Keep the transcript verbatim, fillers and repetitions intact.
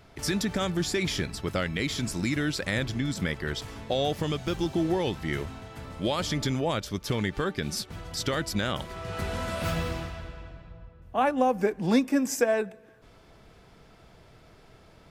It's into conversations with our nation's leaders and newsmakers, all from a biblical worldview. Washington Watch with Tony Perkins starts now. I love that Lincoln said,